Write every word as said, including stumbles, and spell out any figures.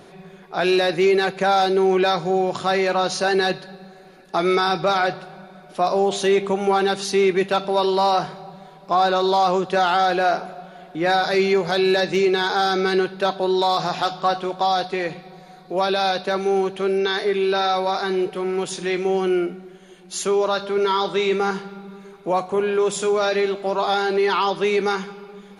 الذين كانوا له خير سند. أما بعد، فأوصيكم ونفسي بتقوى الله. قال الله تعالى: يا أيها الذين آمنوا اتقوا الله حق تقاته ولا تموتن إلا وأنتم مسلمون. سورة عظيمة، وكل سور القرآن عظيمة،